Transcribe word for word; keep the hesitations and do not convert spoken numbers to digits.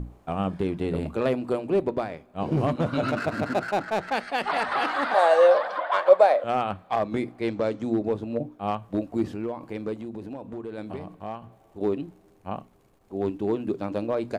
Ah, betul betul ni. Klaim klaim klaim bye-bye. Oh. Bye-bye. Ah. Ambil kain baju apa semua. Ah. Bungkus seluar kain baju apa semua, bu dalam beg. Ah. Turun. Ah. Turun-turun duduk tangga-tangga ikat